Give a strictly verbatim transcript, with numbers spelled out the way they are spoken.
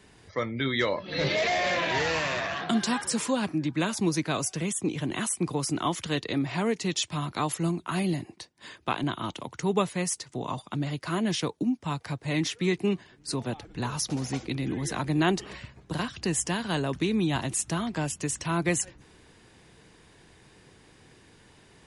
From New York. Yeah. Am Tag zuvor hatten die Blasmusiker aus Dresden ihren ersten großen Auftritt im Heritage Park auf Long Island. Bei einer Art Oktoberfest, wo auch amerikanische Umpar-Kapellen spielten, so wird Blasmusik in den U S A genannt, brachte Stara Laubemia als Stargast des Tages